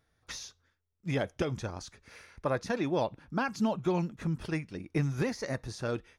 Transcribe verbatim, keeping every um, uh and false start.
Yeah, don't ask. But I tell you what, Matt's not gone completely. In this episode,